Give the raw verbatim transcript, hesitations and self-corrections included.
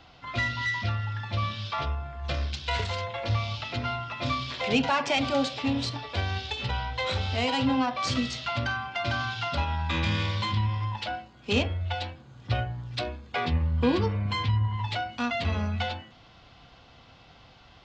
Kan vi ikke bare tage en dåse pølser? Jeg har ikke rigtig nogen appetit. Hvem? Hugo?